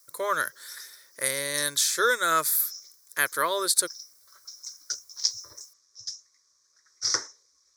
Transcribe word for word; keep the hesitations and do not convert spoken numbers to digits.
the corner. And sure enough, after all this took